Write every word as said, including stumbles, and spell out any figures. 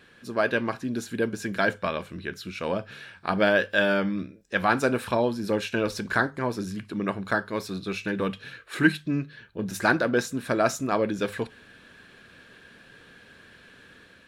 so weiter, macht ihn das wieder ein bisschen greifbarer für mich als Zuschauer. Aber ähm, er warnt seine Frau, sie soll schnell aus dem Krankenhaus, also sie liegt immer noch im Krankenhaus, sie soll schnell dort flüchten und das Land am besten verlassen, aber dieser Flucht